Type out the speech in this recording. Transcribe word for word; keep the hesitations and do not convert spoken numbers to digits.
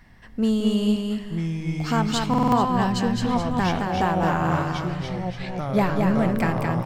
มีความชอบนะชื่นชอบแต่แต่ละอย่างไม่เหมือนกัน